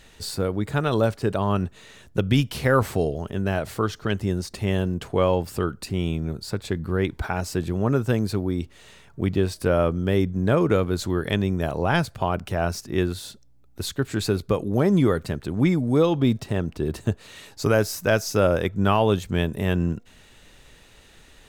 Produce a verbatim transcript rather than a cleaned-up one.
So we kind of left it on the be careful in that First Corinthians ten, twelve, thirteen, such a great passage. And one of the things that we we just uh, made note of as we were ending that last podcast is the scripture says, but when you are tempted, we will be tempted. So that's that's uh, acknowledgement. And